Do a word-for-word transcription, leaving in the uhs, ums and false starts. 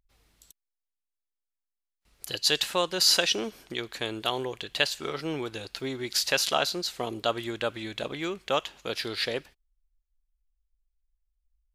That's it for this session. You can download the test version with a three weeks test license from w w w dot virtual shape